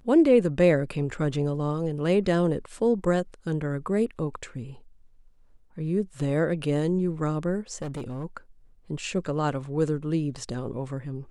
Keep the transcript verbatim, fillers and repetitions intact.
One day the bear came trudging along and lay down at full breadth under a great oak tree. "Are you there again, you robber?" said the oak, and shook a lot of withered leaves down over him.